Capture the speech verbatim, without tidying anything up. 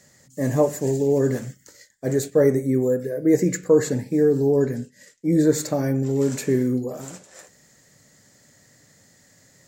and helpful, Lord. And I just pray that you would be with each person here, Lord, and use this time, Lord, to uh,